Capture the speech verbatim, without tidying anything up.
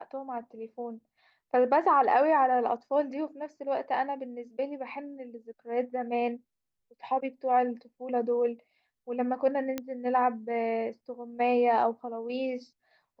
وقتهم على التليفون. فبزعل قوي على الاطفال دي، وفي نفس الوقت انا بالنسبه لي بحن لذكريات زمان وصحابي بتوع الطفوله دول، ولما كنا ننزل نلعب آه، استغمايه او خلاويش،